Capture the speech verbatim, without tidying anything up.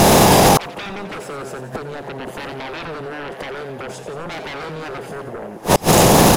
Actualmente se desempeña como formador de nuevos talentos en una academia de fútbol.